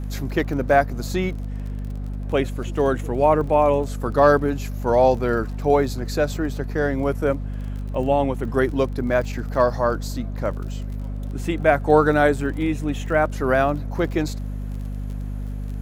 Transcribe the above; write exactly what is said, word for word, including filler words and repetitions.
from kicking the back of the seat, place for storage for water bottles, for garbage, for all their toys and accessories they're carrying with them, along with a great look to match your Carhartt seat covers. The seat back organizer easily straps around, quick install.